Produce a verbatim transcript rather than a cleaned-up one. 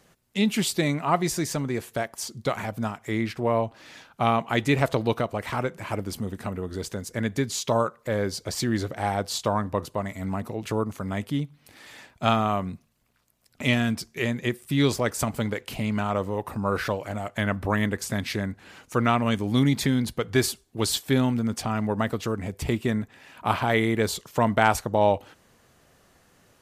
interesting. Obviously, some of the effects have not aged well. Um, I did have to look up, like, how did how did this movie come to existence? And it did start as a series of ads starring Bugs Bunny and Michael Jordan for Nike. Um, and and it feels like something that came out of a commercial and a, and a brand extension for not only the Looney Tunes, but this was filmed in the time where Michael Jordan had taken a hiatus from basketball.